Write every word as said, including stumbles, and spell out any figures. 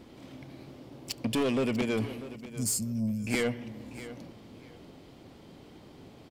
do a little bit of gear.